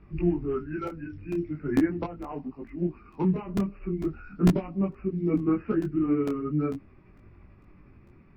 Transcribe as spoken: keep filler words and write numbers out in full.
حدود الهلال يزيد ثلاثة أيام بعد يعاودوا يخرجوه، ومن بعد نقص من بعد نقص السيد